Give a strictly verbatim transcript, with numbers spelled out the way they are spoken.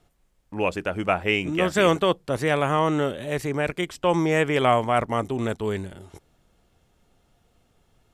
luo sitä hyvää henkeä. No se on totta. Siellähän on esimerkiksi Tommi Evilä on varmaan tunnetuin